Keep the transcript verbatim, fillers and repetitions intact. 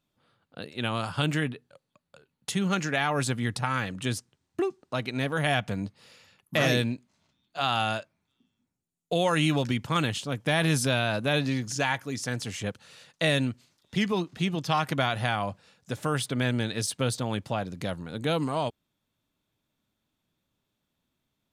uh, you know, a hundred, two hundred hours of your time, just bloop, like it never happened. Right. And, uh, or you will be punished. Like that is, uh, that is exactly censorship. And people, people talk about how the First Amendment is supposed to only apply to the government. The government, oh,